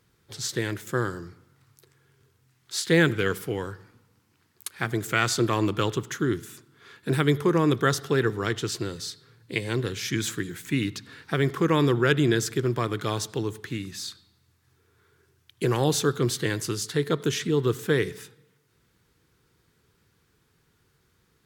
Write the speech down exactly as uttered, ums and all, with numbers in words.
to stand firm. Stand, therefore, having fastened on the belt of truth, and having put on the breastplate of righteousness, and, as shoes for your feet, having put on the readiness given by the gospel of peace. In all circumstances, take up the shield of faith,